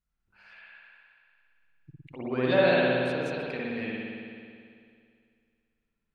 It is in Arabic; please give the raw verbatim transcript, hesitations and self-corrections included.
ولا لا المسلسل كان